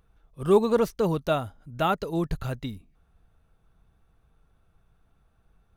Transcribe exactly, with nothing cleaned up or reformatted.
रोगग्रस्त होता दातओठ खाती।